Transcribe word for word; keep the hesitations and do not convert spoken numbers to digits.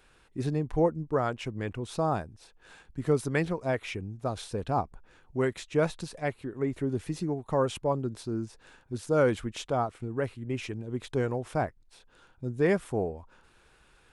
is an important branch of mental science, because the mental action thus set up works just as accurately through the physical correspondences as those which start from the recognition of external facts, and therefore